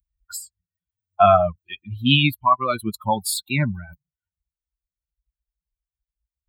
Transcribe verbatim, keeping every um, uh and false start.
Uh, he's popularized what's called scam rap.